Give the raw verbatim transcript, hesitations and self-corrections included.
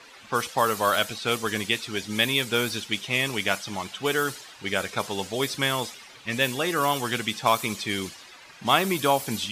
first part of our episode. We're going to get to as many of those as we can. We got some on Twitter. We got a couple of voicemails. And then later on, we're going to be talking to Miami Dolphins